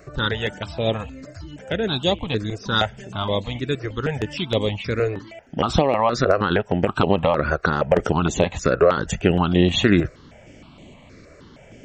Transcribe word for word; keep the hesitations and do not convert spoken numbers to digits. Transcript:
tarayyar kasar. Kada na ja ku da nisa ga baban gida Jibrin da ci gaban shirin. Masu sauraro assalamu alaikum, barkamu da warhaka, barkamu da sake saduwa a cikin wani shiri